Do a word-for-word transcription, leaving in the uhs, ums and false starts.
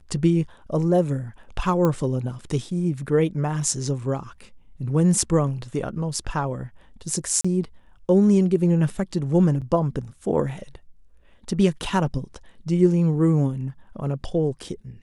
to be a lever powerful enough to heave great masses of rock, and when sprung to the utmost power, to succeed only in giving an affected woman a bump in the forehead, to be a catapult dealing ruin on a pole kitten.